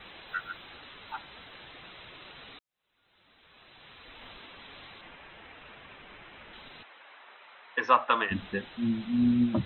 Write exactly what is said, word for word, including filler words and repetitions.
Esattamente. Mm-hmm.